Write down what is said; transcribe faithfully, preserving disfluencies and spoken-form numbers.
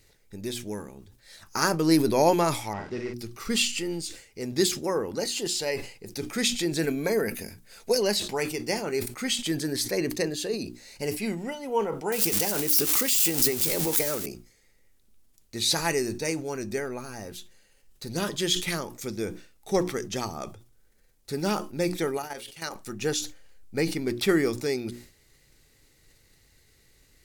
in this world. I believe with all my heart that if the Christians in this world, let's just say if the Christians in America, well, let's break it down. If Christians in the state of Tennessee, and if you really want to break it down, if the Christians in Campbell County decided that they wanted their lives to not just count for the corporate job, to not make their lives count for just making material things,